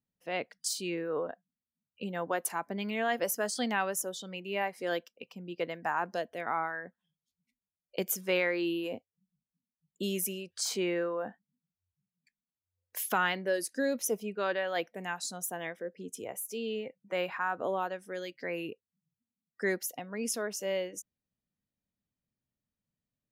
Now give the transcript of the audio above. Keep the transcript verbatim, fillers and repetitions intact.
to, you know, what's happening in your life, especially now with social media. I feel like it can be good and bad, but there are, it's very easy to find those groups. If you go to like the National Center for P T S D, they have a lot of really great groups and resources.